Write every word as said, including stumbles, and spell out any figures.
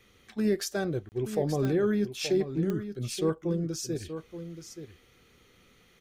extended will form a lariat-shaped loop encircling the city.